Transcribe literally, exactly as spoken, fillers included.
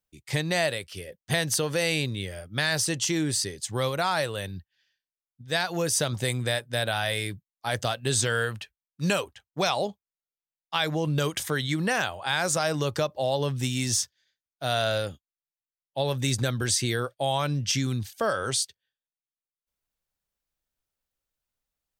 Connecticut, Pennsylvania, Massachusetts, Rhode Island. That was something that that I I thought deserved note. Well, I will note for you now as I look up all of these uh, all of these numbers here on June first.